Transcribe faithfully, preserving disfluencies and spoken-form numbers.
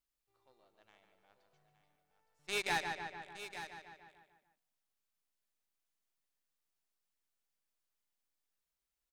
colour than I am about to try. See you guys. See you guys.